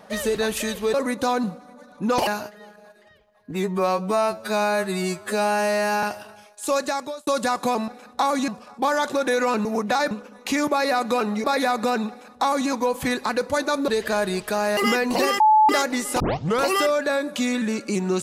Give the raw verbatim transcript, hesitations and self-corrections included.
You say them shit will return. No. The Baba carry kaya. Soldier go, soldier come. How you Barack no they run? Would die? Kill by your gun, you buy your gun. How you go feel at the point of no they carry kaya? Men dead that is no so then kill the innocent.